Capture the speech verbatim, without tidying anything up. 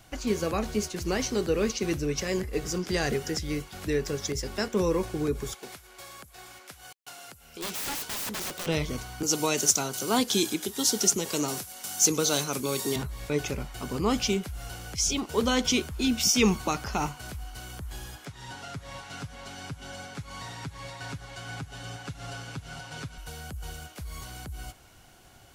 За вартістю значно дорожче від звичайних екземплярів тисяча дев'ятсот шістдесят п'ятого року випуску. І спасибо за перегляд. Не забувайте ставити лайки і підписуватись на канал. Всім бажаю гарного дня, вечора або ночі. Всім удачі і всім пока!